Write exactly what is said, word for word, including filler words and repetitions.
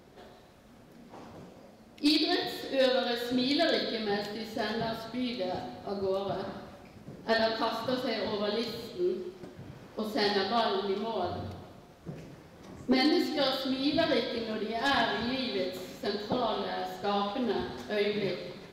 Idrettsøvere smiler ikke mens de sender spydet av gårde, eller kaster seg over listen og sender ballen i mål. Mennesker smiler ikke når de er i livets sentrale, skapende øyeblikk.